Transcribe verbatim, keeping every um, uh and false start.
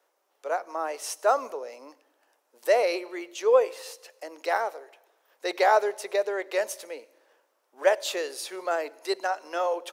But at my stumbling, they rejoiced and gathered. They gathered together against me. Wretches whom I did not know